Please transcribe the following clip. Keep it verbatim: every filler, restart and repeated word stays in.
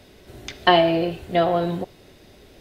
I know I'm